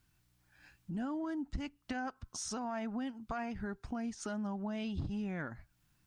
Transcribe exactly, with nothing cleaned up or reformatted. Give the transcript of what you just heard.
No one picked up, so I went by her place on the way here.